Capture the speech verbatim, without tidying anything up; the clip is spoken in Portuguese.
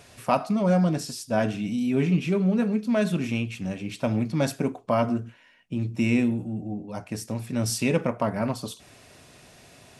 De fato, não é uma necessidade. E hoje em dia o mundo é muito mais urgente, né? A gente está muito mais preocupado em ter o, o- a questão financeira para pagar nossas